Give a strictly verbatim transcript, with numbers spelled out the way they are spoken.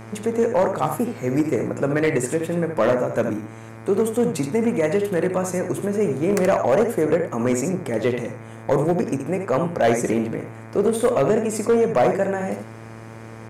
पे थे और काफ़ी हैवी थे, मतलब मैंने डिस्क्रिप्शन में पढ़ा था तभी। तो दोस्तों जितने भी गैजेट्स मेरे पास हैं उसमें से ये मेरा और एक फेवरेट अमेजिंग गैजेट है, और वो भी इतने कम प्राइस रेंज में। तो दोस्तों अगर किसी को ये बाय करना है